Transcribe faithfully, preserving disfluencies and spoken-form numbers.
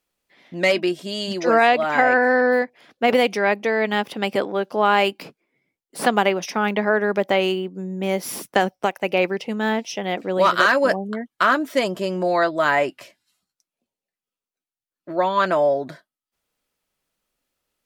maybe he drugged was like, her. Maybe they drugged her enough to make it look like somebody was trying to hurt her, but they missed the, like they gave her too much, and it really. Well, I would. Her. I'm thinking more like Ronald